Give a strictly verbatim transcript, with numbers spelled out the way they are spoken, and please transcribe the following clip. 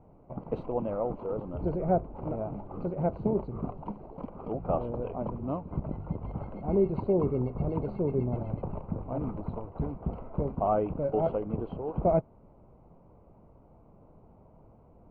It's the one near Alter, isn't it? Does it have? Yeah. Does it have swords in it? All cast uh, I don't know. I need a sword in. I need a sword in my life. I need a sword too. Well, I also I, need a sword. But I